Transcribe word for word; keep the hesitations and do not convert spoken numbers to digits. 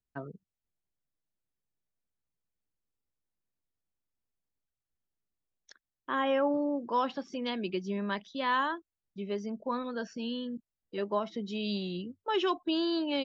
Ah, eu gosto assim, né, amiga, de me maquiar de vez em quando, assim. Eu gosto de umas roupinhas.